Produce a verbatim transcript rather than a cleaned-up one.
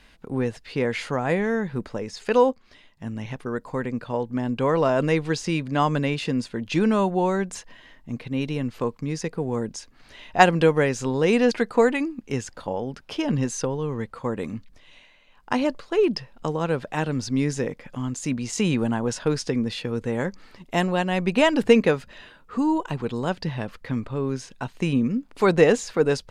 with Pierre Schreier, who plays fiddle, and they have a recording called Mandorla, and they've received nominations for Juno Awards and Canadian Folk Music Awards. Adam Dobray's latest recording is called Kin, his solo recording. I had played a lot of Adam's music on C B C when I was hosting the show there, and when I began to think of who I would love to have compose a theme for this, for this